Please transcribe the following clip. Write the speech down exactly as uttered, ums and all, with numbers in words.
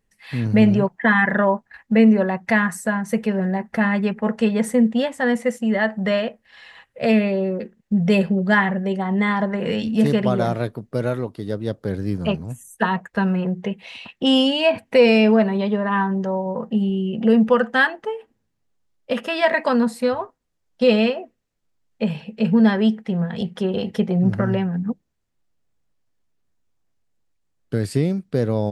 Ujú. Vendió carro, vendió la casa, se quedó en la calle porque ella sentía esa necesidad de, eh, de jugar, de ganar, de, ella Sí, para quería. recuperar lo que ya había perdido, ¿no? Exactamente. Y este, bueno, ella llorando. Y lo importante es que ella reconoció que es, es una víctima y que, que tiene un Ujú. problema, ¿no? Pues sí, pero